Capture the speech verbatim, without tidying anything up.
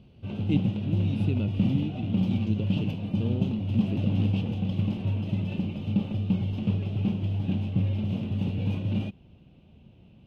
Et du coup, il fait ma pub, il me dit je dors chez l'habitant, du coup je vais dormir chez l'habitant.